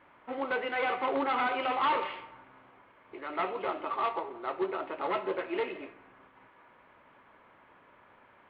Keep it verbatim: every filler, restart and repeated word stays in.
هم الذين يرفعونها إلى العرش. إذا لابد أن تخافهم، لابد أن تتودد إليهم.